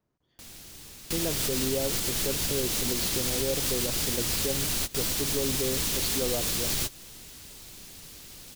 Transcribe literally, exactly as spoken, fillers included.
En la actualidad ejerce de seleccionador de la selección de fútbol de Eslovaquia.